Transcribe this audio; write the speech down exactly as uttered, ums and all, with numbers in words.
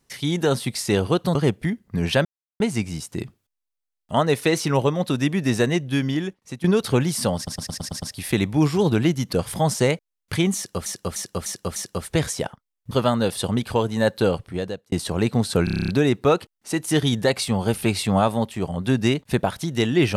d'un succès retentissant aurait pu ne jamais exister. En effet, si l'on remonte au début des années deux mille, c'est une autre licence qui fait les beaux jours de l'éditeur français Prince of, of, of, of, of Persia. quatre-vingt-neuf sur micro-ordinateur puis adapté sur les consoles de l'époque, cette série d'action, réflexion, aventure en deux D fait partie des légendes